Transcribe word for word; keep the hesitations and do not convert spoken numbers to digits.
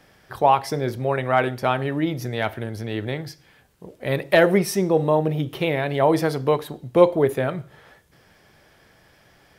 clocks in his morning writing time. He reads in the afternoons and evenings. And every single moment he can, he always has a book, book with him.